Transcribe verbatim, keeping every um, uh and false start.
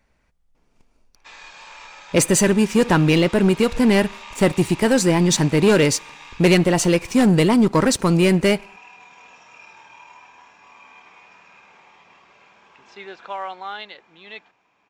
Este servicio también le permitió obtener certificados de años anteriores, mediante la selección del año correspondiente